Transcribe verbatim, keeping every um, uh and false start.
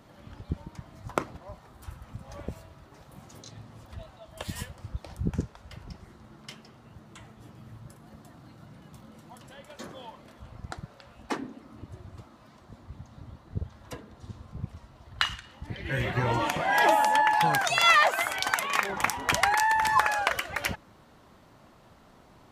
There you go. Yes!